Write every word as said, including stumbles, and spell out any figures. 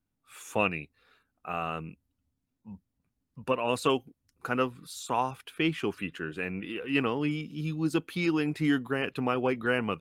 funny, um, but also kind of soft facial features, and y you know, he he was appealing to your gran to my white grandmother.